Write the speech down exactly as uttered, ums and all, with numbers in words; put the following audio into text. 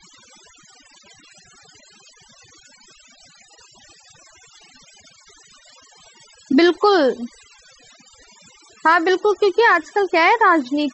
बिल्कुल, हाँ बिल्कुल, क्योंकि आजकल क्या है, राजनीति